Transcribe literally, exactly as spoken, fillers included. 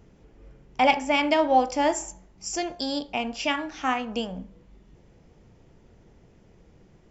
Alexander Wolters, Sun Yee and Chiang Hai Ding.